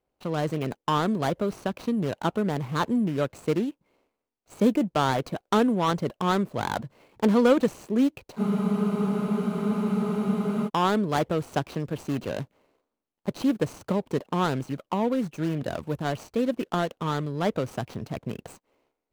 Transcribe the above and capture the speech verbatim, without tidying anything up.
specializing in arm liposuction near Upper Manhattan, New York City? Say goodbye to unwanted arm flab and hello to sleek arm liposuction procedure. Achieve the sculpted arms you've always dreamed of with our state-of-the-art arm liposuction techniques.